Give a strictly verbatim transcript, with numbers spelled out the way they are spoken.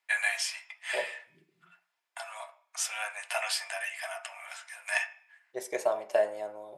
れないし、あのそれはね楽しんだらいいかなと思いますけどね。ゆうすけさんみたいにあの